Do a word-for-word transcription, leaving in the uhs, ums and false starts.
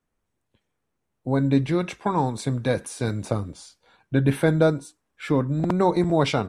When the judge pronounced him death sentence, the defendant showed no emotion.